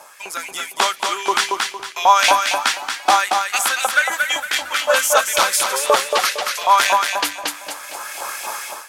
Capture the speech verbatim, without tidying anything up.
things and give God glory. I, I, I said there's very few people that sabi my story. I, I.